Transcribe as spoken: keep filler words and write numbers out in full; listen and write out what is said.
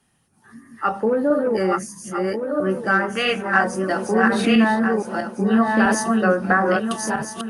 Apollo is uh, regarded as the original neoclassical ballet.